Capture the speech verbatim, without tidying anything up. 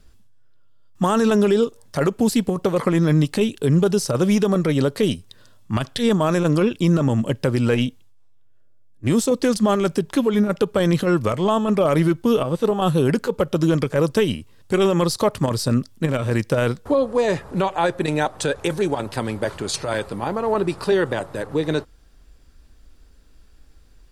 மாநிலங்களில் தடுப்பூசி போட்டவர்களின் எண்ணிக்கை எண்பது சதவீதம் என்ற இலக்கை மற்றைய மாநிலங்கள் இன்னமும் எட்டவில்லை. நியூ சவுத் வேல்ஸ் மாநிலத்திற்கு வெளிநாட்டு பயணிகள் வரலாம் என்ற அறிவிப்பு அவசரமாக எடுக்கப்பட்டது என்ற கருத்தை பிரதமர் ஸ்காட் மாரிசன் நிராகரித்தார். Well, we're not opening up to everyone coming back to Australia at the moment. I want to be clear about that. We're going to